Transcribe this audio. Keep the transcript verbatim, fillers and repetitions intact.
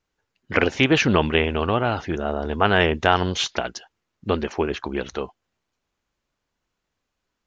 Recibe su nombre en honor a la ciudad alemana de Darmstadt, donde fue descubierto.